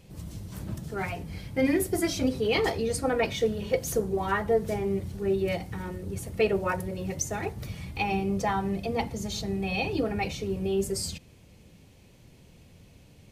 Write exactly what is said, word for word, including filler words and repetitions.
Great. Then in this position here, you just want to make sure your hips are wider than where your, um, your feet are wider than your hips, sorry. And um, in that position there, you want to make sure your knees are straight.